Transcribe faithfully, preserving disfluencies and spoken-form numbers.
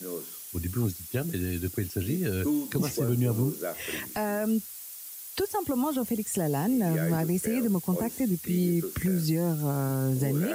Au début, on se dit, tiens, mais de quoi il s'agit? Comment c'est venu à vous? euh, Tout simplement, Jean-Félix Lalanne avait essayé de me contacter depuis plusieurs euh, années.